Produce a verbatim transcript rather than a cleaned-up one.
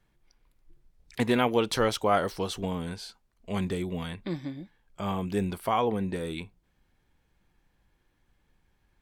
And then I wore the Terra Squad Air Force Ones on day one. Mm-hmm. Um, then the following day,